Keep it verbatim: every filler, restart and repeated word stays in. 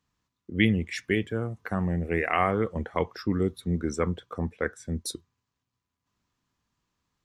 Wenig später kamen Real- und Hauptschule zum Gesamtkomplex hinzu.